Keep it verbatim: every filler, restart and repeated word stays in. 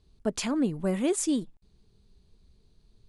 But tell me, where is he?